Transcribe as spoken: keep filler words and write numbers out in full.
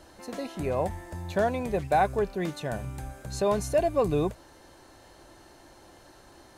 to the heel, turning the backward three turn. So instead of a loop,